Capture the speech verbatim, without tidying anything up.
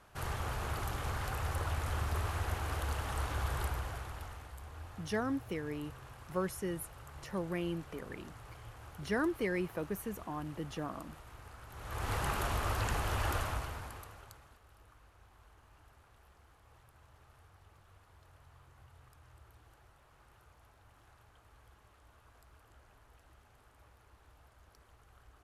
Germ theory versus terrain theory. Germ theory focuses on the germ.